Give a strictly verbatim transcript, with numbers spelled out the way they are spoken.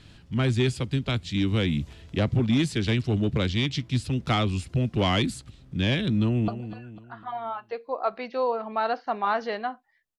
mas essa tentativa aí. E a polícia já informou pra gente que são casos pontuais, né? Não, não, não... हाँ, देखो अभी जो हमारा समाज है ना,